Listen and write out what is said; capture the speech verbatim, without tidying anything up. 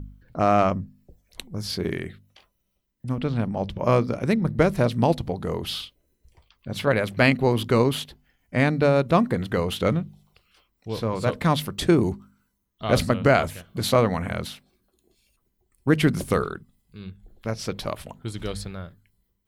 Um, let's see. No, it doesn't have multiple. Uh, I think Macbeth has multiple ghosts. That's right. It has Banquo's ghost and uh, Duncan's ghost, doesn't it? Well, so, so that counts for two. Uh, That's so, Macbeth. Okay. This other one has Richard the Third. Mm. That's the tough one. Who's the ghost in that?